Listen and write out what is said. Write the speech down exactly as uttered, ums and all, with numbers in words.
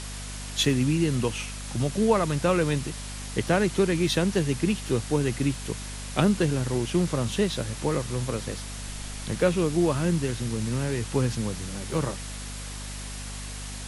se divide en dos. Como Cuba, lamentablemente, está la historia que dice antes de Cristo, después de Cristo, antes de la Revolución Francesa, después de la Revolución Francesa. En el caso de Cuba, antes del cincuenta y nueve, después del cincuenta y nueve. Qué horror.